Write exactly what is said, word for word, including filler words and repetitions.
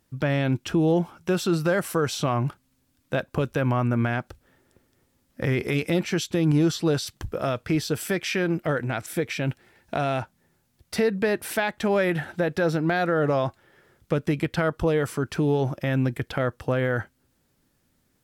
band Tool. This is their first song that put them on the map. A, a interesting, useless uh, piece of fiction, or not fiction, uh, tidbit, factoid that doesn't matter at all. But the guitar player for Tool and the guitar player